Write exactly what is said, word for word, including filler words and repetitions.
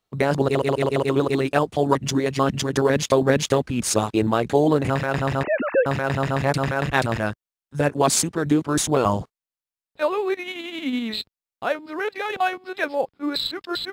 Gasbal Polredria Judresto Regsto Pizza in my colon. Ha ha ha ha ha ha ha ha ha ha. That was super duper swell. Hello, ladies. I'm the red guy. I'm the devil who is super super